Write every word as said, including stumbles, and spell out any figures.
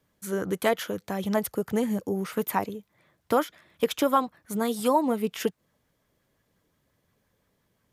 з дитячої та юнацької книги у Швейцарії. Тож, якщо вам знайоме відчуття